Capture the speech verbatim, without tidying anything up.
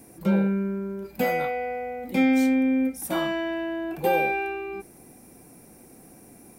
ご、なな、いち、さん、ご